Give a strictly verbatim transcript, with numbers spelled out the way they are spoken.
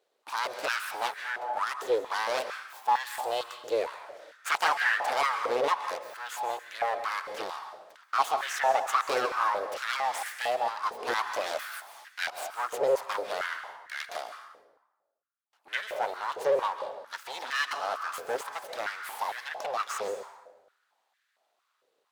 Podcastnya lagi balik First Sneak View. Satu audio reloaded First Sneak View dot v. Also be sure to check in our entire stable of podcasts at Sportsman's Under. Now from Hockey Mobile, a feed outlet exclusive to Seven Connection.